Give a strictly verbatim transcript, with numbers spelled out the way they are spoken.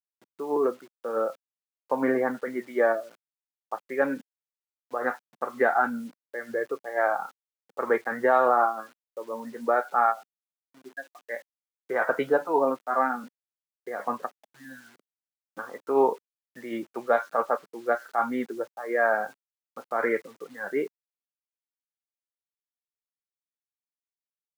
itu lebih ke pemilihan penyedia. Pasti kan banyak pekerjaan Pemda itu kayak perbaikan jalan atau bangun jembatan, kita pakai pihak ketiga tuh kalau sekarang, pihak kontraktornya. Nah itu di tugas, salah satu tugas kami, tugas saya Mas Farid untuk nyari